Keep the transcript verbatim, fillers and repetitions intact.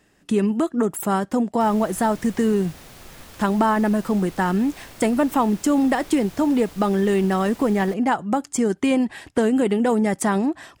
kiếm bước đột phá thông qua ngoại giao thư từ. Tháng ba năm hai không một tám, Chánh Văn phòng Chung đã chuyển thông điệp bằng lời nói của nhà lãnh đạo Bắc Triều Tiên tới người đứng đầu Nhà Trắng,